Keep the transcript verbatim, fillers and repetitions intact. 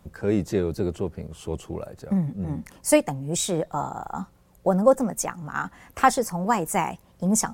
可以借由这个作品说出来，这样。嗯嗯，所以等于是呃，我能够这么讲吗？它是从外在影响